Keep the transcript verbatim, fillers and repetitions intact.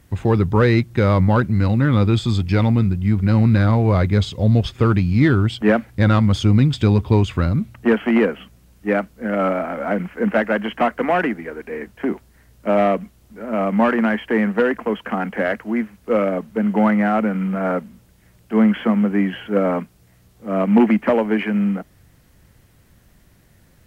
before the break, uh, Martin Milner. Now, this is a gentleman that you've known now, I guess, almost thirty years. Yep. And I'm assuming still a close friend. Yes, he is. Yeah. Uh, I, in fact, I just talked to Marty the other day, too. Uh, uh, Marty and I stay in very close contact. We've uh, been going out and uh, doing some of these uh, uh, movie television